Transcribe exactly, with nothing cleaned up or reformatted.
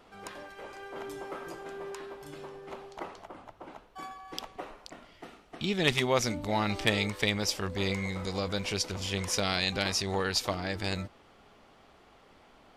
Even if he wasn't Guan Ping, famous for being the love interest of Jing Sai in Dynasty Warriors five, and